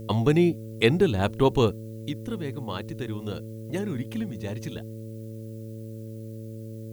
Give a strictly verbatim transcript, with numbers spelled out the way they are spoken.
Company എന്റെ laptop ഇത്ര വേഗം മാറ്റിത്തരൂന്ന് ഞാൻ ഒരിക്കലും വിചാരിച്ചില്ല.